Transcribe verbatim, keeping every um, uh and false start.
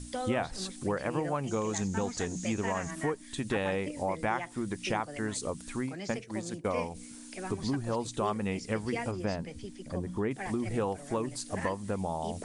Yes, wherever one goes in Milton, either on foot today or back through the chapters of three centuries ago, the Blue Hills dominate every event, and the great Blue Hill floats above them all.